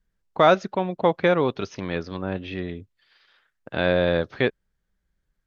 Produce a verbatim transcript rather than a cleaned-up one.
quase como qualquer outro, assim mesmo, né? De, é, porque